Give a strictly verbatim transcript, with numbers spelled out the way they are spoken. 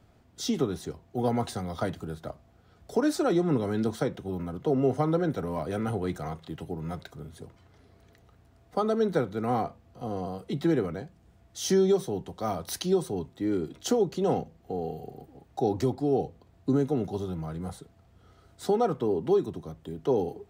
シートですよ。小川真紀さんが書いてくれてた。これすら読むのがめんどくさいってことになると、もうファンダメンタルはやんない方がいいかなっていうところになってくるんですよ。ファンダメンタルっていうのは、あ言ってみればね、週予想とか月予想っていう長期のこう玉を埋め込むことでもあります。そうなるとどういうことかっていうと、